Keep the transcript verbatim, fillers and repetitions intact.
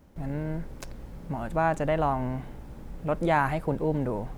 งั้นหมอว่าจะได้ลองลดยาให้คุณอุ้มดู